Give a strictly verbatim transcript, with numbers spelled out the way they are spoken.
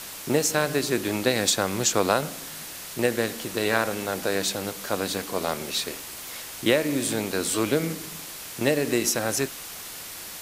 Ne sadece dünde yaşanmış olan, ne belki de yarınlarda yaşanıp kalacak olan bir şey. Yeryüzünde zulüm neredeyse Hazreti